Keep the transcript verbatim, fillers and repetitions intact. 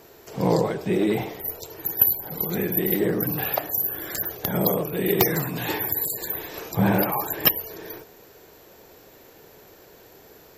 All right there. Over there and oh there and wow.